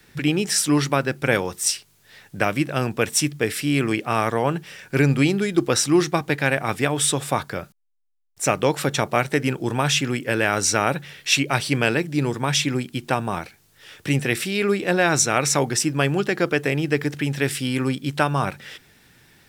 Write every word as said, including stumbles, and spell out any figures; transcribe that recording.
Plinit slujba de preoți, David a împărțit pe fiii lui Aaron, rânduindu-i după slujba pe care aveau să o facă. Tzadok făcea parte din urmașii lui Eleazar și Ahimelec din urmașii lui Itamar. Printre fiii lui Eleazar s-au găsit mai multe căpetenii decât printre fiii lui Itamar.